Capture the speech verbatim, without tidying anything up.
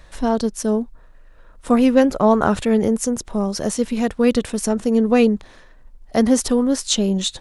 felt it so, for he went on after an instant's pause, as if he had waited for something in vain, and his tone was changed.